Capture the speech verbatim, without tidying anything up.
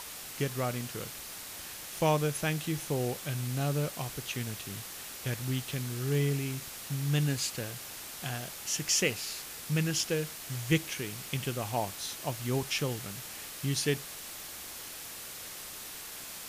get right into it. Father, thank you for another opportunity that we can really minister uh, success, minister victory into the hearts of your children. You said,